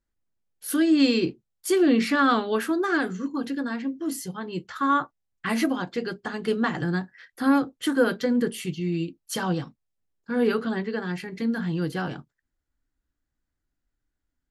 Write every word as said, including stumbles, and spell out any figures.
所以基本上我说，那如果这个男生不喜欢你，他还是把这个单给买了呢？他说这个真的取决于教养。他说有可能这个男生真的很有教养。